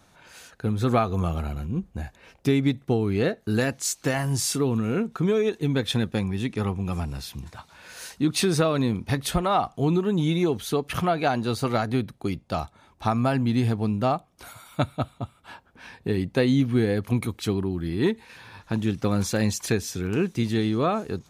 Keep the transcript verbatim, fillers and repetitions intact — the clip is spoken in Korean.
그러면서 락 음악을 하는 네. 데이빗 보우의 Let's Dance로 오늘 금요일 인백션의 백뮤직 여러분과 만났습니다. 육칠사오 님, 백천아, 오늘은 일이 없어 편하게 앉아서 라디오 듣고 있다. 반말 미리 해본다. 예, 이따 이 부에 본격적으로 우리 한 주일 동안 쌓인 스트레스를 디제이와